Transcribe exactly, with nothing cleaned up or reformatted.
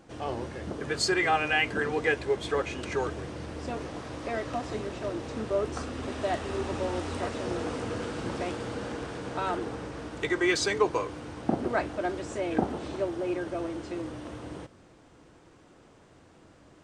Oh, okay. They've been sitting on an anchor, and we'll get to obstruction shortly. So, Eric, also you're showing two boats with that movable obstruction bank. Um, it could be a single boat. Right, but I'm just saying you'll later go into